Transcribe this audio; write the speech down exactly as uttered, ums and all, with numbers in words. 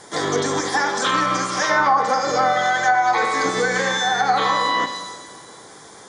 Or do we have to live this hell to learn how this is well?